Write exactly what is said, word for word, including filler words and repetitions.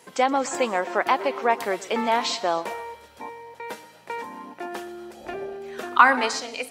Demo singer for Epic Records in Nashville. Our mission is